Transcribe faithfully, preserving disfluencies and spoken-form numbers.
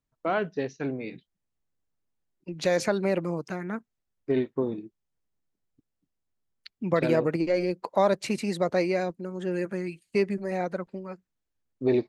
का जैसलमेर। जैसलमेर में होता है ना। बिल्कुल। बढ़िया चलो। बढ़िया, ये एक और अच्छी चीज बताइए आपने मुझे, ये भाई ये भी मैं याद रखूंगा।